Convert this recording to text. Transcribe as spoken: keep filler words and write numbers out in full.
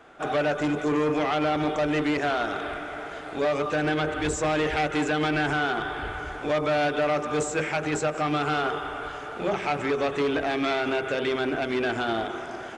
أقبلت القلوب على مقلبها واغتنمت بالصالحات زمنها وبادرت بالصحة سقمها وحفظت الأمانة لمن أمنها